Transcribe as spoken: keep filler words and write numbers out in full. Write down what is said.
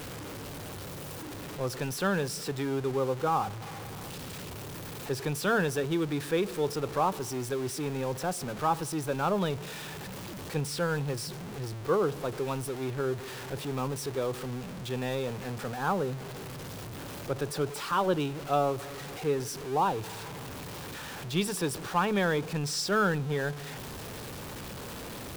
Well, his concern is to do the will of God. His concern is that he would be faithful to the prophecies that we see in the Old Testament, prophecies that not only concern his, his birth, like the ones that we heard a few moments ago from Janae and, and from Allie, but the totality of his life. Jesus' primary concern here